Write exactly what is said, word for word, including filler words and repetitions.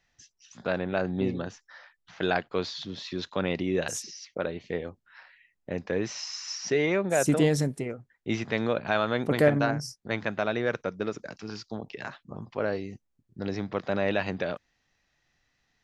Están en las Sí. mismas. Flacos, sucios, con Sí, heridas, por ahí feo. Entonces, sí, un sí gato. tiene sentido. Y si tengo, además me, me Porque encanta, además, me encanta la libertad de los gatos, es como que ah, van por ahí, no les importa a nadie la gente.